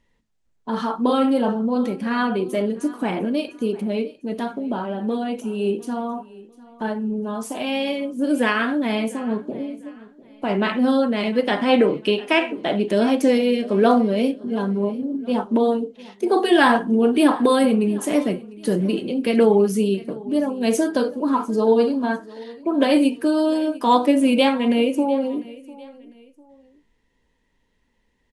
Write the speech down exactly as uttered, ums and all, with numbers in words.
Ờ, học bơi như là một môn thể thao để rèn luyện sức khỏe luôn ấy, thì thấy người ta cũng bảo là bơi thì cho ờ, nó sẽ giữ dáng này, xong rồi cũng khỏe mạnh hơn này, với cả thay đổi cái cách, tại vì tớ hay chơi cầu lông rồi ấy là muốn đi học bơi. Thế không biết là muốn đi học bơi thì mình sẽ phải chuẩn bị những cái đồ gì, cậu biết không? Ngày xưa tớ cũng học rồi nhưng mà lúc đấy thì cứ có cái gì đem cái đấy thôi.